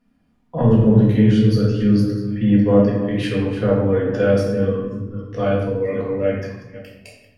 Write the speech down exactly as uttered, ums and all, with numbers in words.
All the publications that used Peabody picture vocabulary test in the title were correct.